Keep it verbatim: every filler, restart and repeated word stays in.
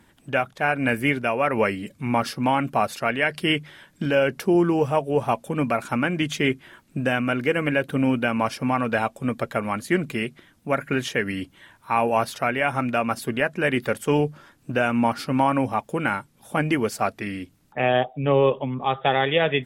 ډاکټر نذیر داور وایي ماشومان په استرالیا کې له ټولو هغو حقونو برخمن دي چې د ملګرو ملتونو د ماشومانو د حقونو په کنوانسیون کې ورکړل شوی او استرالیا هم د مسؤلیت لري ترڅو د ماشومانو حقونه خوندي وساتي. نو استرالیا د